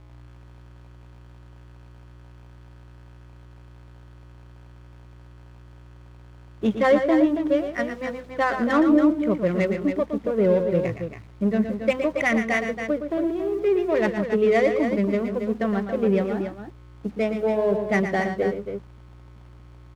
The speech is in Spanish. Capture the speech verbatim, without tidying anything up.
Y sabes también que a mí me gusta, no mucho, pero me gusta un poquito de ópera. Entonces tengo cantantes, pues también te digo, la facilidad de comprender un poquito más el idioma. Y tengo cantantes